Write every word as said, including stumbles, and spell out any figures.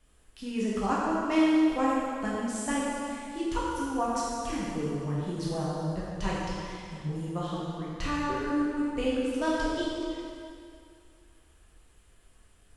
He's a clockwork man, quite a funny sight. He talks and walks casually when he's well and uptight, and leave a hungry tiger who babies love to eat.